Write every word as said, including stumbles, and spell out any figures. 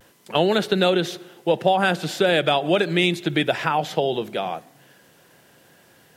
I want us to notice what Paul has to say about what it means to be the household of God.